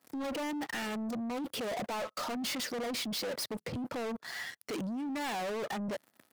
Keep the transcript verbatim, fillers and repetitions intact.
again and make it about conscious relationships with people that you know and that